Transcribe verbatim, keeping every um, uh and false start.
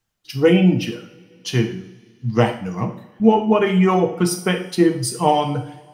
stranger to Ragnarok. What, what are your perspectives on